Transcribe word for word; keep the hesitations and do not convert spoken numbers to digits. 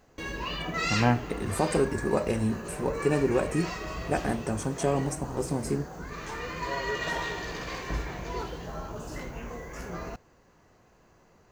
تمام. الفترة دي في الوقت يعني في وقتنا دلوقتي، لا انت عشان تشغل مصنع خلاص وسيلة.